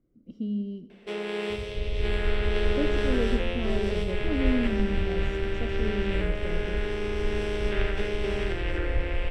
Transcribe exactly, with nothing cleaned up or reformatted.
he basically his power was like, oh, no, no, no, no, successfully using his